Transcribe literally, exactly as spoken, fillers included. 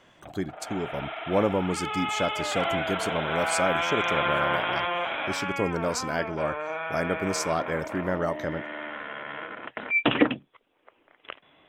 completed two of them. One of them was a deep shot to Shelton Gibson on the left side. He should have thrown right on that one. He should have thrown the Nelson Aguilar. Lined up in the slot. They had a three-man route coming.